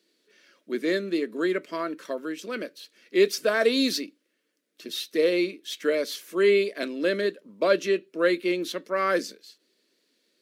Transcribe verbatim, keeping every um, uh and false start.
within the agreed-upon coverage limits. It's that easy to stay stress-free and limit budget-breaking surprises.